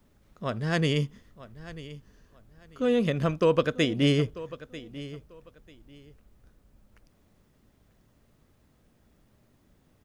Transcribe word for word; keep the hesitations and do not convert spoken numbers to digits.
ก่อนหน้านี้ก่อนหน้านี้ก็ยังเห็นทำตัวปกติดีตัวปกติดีตัวปกติดี